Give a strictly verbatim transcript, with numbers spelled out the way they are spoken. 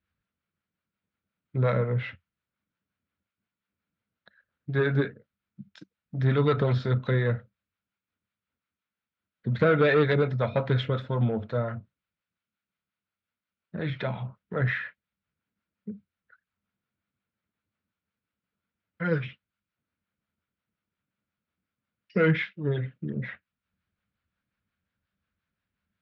لا يا باشا. دي, دي, دي لغة تنسيقية. طب بتعمل بقى إيه غير أنت تحط شوية فورم وبتاع؟ ماشي دعوة، ماشي. ماشي ماشي ماشي ماشي.